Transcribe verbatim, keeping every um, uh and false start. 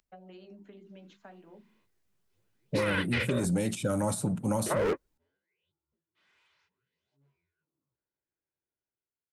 A lei, infelizmente, falhou. É, infelizmente, o nosso, o nosso